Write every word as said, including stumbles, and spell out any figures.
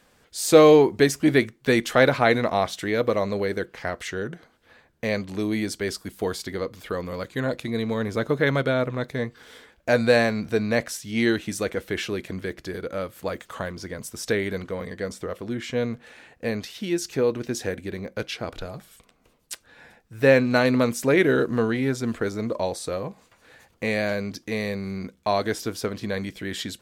So basically they, they try to hide in Austria, but on the way they're captured. And Louis is basically forced to give up the throne. They're like, you're not king anymore. And he's like, okay, my bad, I'm not king. And then the next year, he's like officially convicted of like crimes against the state and going against the revolution. And he is killed with his head getting a chopped off. Then nine months later, Marie is imprisoned also. And in August of seventeen ninety-three, she's